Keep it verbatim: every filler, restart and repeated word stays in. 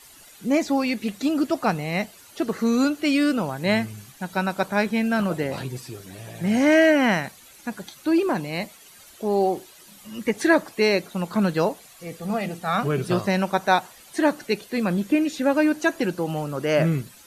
ね、そういうピッキングとかね、ちょっと不運っていうのはね、うん、なかなか大変なので。怖いですよね。ねえ。なんかきっと今ね、こう、って辛くて、その彼女、えっと、ノエルさん、女性の方、辛くてきっと今眉間にシワが寄っちゃってると思うので、うん、